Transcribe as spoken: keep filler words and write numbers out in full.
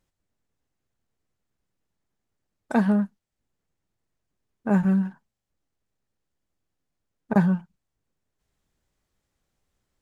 Aham, aham, aham.